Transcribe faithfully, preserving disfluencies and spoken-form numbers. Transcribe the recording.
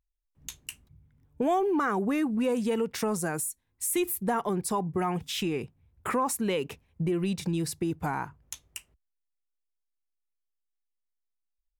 One man wey wear yellow trousers sit down on top brown chair, cross leg, dey read newspaper.